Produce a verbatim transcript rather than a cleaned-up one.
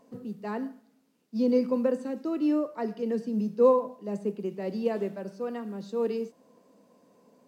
hospital y en el conversatorio al que nos invitó la Secretaría de Personas Mayores